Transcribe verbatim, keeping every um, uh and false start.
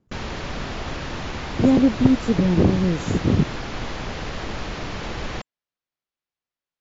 Я люблю тебя, малыш.